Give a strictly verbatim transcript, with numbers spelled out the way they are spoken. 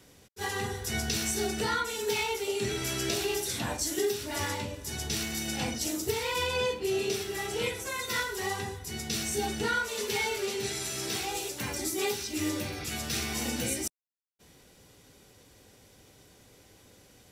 So call me maybe, it's hard to look right at you, baby. Like it's my number. So call me maybe, hey, I just met you, and this is